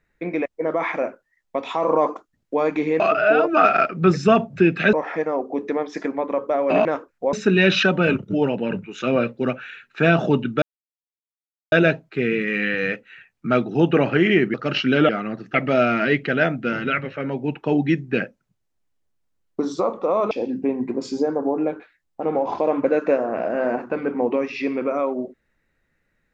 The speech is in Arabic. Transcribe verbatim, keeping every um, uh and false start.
بنج انا بحرق، بتحرك واجي هنا آه، بالكوره، ما- بالظبط تحس. اروح هنا وكنت بمسك المضرب بقى ولا هنا و- بس اللي هي شبه الكوره برضو، سواء الكوره فاخد بالك آه، مجهود رهيب. ما يفكرش اللي هي لا يعني هتتبع اي كلام، ده لعبه فيها مجهود قوي جدا. بالظبط. اه لا البنج، بس زي ما بقول لك انا مؤخرا بدات اهتم بموضوع الجيم بقى،